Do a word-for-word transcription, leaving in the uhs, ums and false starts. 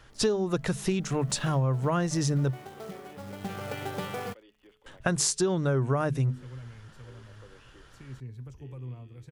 Still the cathedral tower rises in the... and still no writhing...